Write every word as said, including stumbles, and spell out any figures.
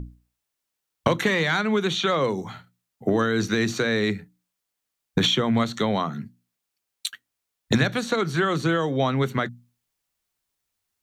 Okay, on with the show. Or as they say, the show must go on. In episode zero zero one with my